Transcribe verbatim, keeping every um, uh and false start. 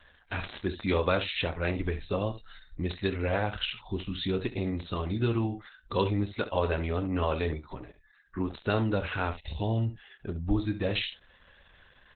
اسب سیاوش شبرنگ بهزاد مثل رخش خصوصیات انسانی داره و گاهی مثل آدمیان ناله میکنه. رستم در هفت خان بز دشت